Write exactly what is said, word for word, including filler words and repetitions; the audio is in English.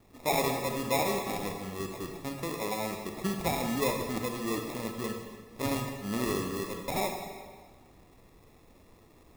Pardon everybody, I'm looking real quick center, along with the two-time U F C heavyweight champion, Frank Mir. You're about